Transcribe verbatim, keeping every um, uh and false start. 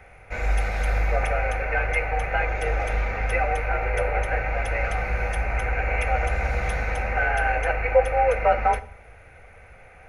Merci beaucoup, de toute façon.